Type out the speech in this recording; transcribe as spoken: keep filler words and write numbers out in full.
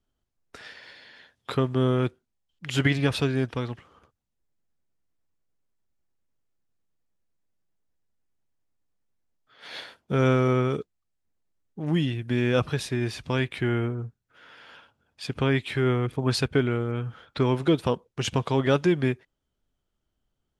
Comme euh, The Beginning of Sunday par exemple. Euh, oui, mais après c'est c'est pareil que c'est pareil que comment il s'appelle euh, Tower of God. Enfin, moi j'ai pas encore regardé, mais